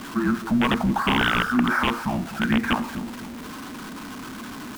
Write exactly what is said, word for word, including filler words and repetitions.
Please political career in the Sheffield City Council.